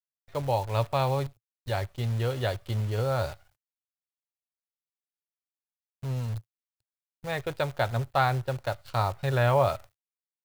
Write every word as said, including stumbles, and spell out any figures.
ก็บอกแล้วป้าว่าอย่ากินเยอะอย่ากินเยอะอืมแม่ก็จำกัดน้ำตาลจำกัดคาร์บให้แล้วอ่ะ